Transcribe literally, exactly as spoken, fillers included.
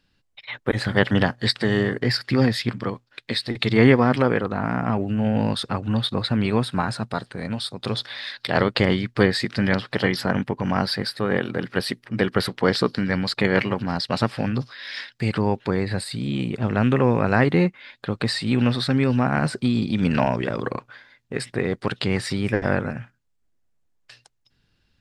Pues a ver, mira, este, eso te iba a decir, bro. Este, quería llevar, la verdad, a unos, a unos dos amigos más aparte de nosotros. Claro que ahí, pues sí tendríamos que revisar un poco más esto del, del, presi- del presupuesto, tendremos que verlo más, más a fondo. Pero pues así, hablándolo al aire, creo que sí, unos dos amigos más y, y mi novia, bro. Este, porque sí, la verdad.